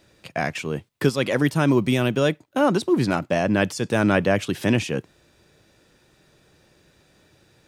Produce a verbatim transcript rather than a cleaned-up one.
actually. Because like every time it would be on, I'd be like, oh, this movie's not bad. And I'd sit down and I'd actually finish it.